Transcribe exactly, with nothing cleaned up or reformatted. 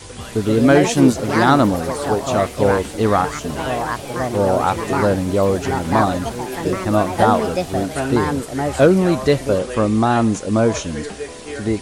So the emotions of the animals, which are called irrational, or after learning the origin of mind, they cannot doubt that root being, only differ from man's emotions to the